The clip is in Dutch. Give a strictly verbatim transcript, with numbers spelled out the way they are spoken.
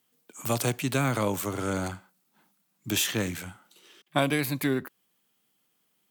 Wat heb je daarover uh, beschreven? Nou, er is natuurlijk